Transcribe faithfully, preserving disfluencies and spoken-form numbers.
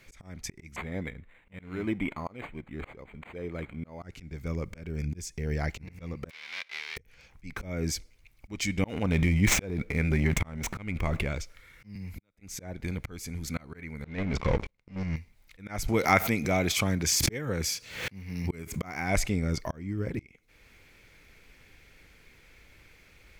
time to examine and really be honest with yourself and say, like, no, I can develop better in this area. I can develop better in that area. Because what you don't want to do, you said it in the Your Time Is Coming podcast, mm. nothing sadder than a person who's not ready when their name is called. Mm. And that's what I think God is trying to spare us mm-hmm. with by asking us, are you ready?